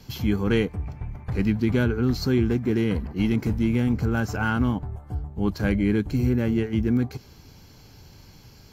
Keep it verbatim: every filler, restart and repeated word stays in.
bishii hore kadib dagaal culus ay la galeen ciidanka deegaanka Laascaano oo taageero ka helaya ciidamada